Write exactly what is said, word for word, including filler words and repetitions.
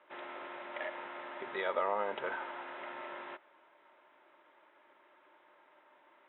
Get the other eye into